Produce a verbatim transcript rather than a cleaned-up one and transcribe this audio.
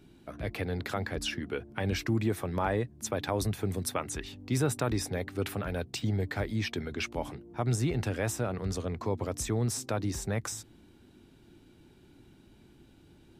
erkennen Krankheitsschübe. Eine Studie von Mai zweitausendfünfundzwanzig. Dieser Study Snack wird von einer Thieme-K I-Stimme gesprochen. Haben Sie Interesse an unseren Kooperations-Study Snacks?